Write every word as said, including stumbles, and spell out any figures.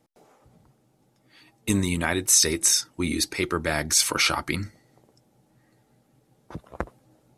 In the United States, we use paper bags for shopping.